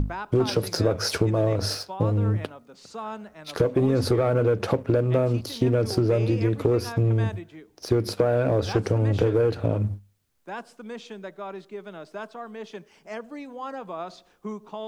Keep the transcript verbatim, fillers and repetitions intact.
Wirtschaftswachstum aus. Und ich glaube, Indien ist sogar einer der Top-Länder mit China zusammen, die die größten C O zwei Ausschüttungen der Welt haben. That's the mission that God has given us. That's our mission. Every one of us who calls